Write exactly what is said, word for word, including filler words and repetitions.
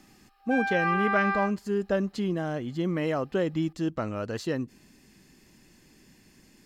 目前一般公司登记呢，已经没有最低资本额的限制。